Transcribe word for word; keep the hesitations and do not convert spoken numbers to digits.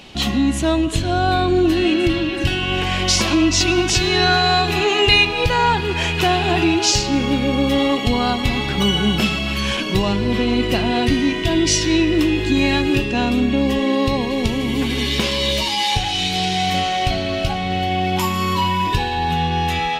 天苍苍，双亲情你人，甲你相活苦，我要甲你同心行同路。